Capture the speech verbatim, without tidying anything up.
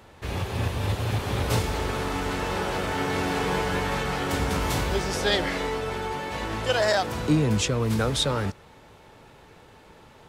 It's the same. Get a help. Ian showing no signs.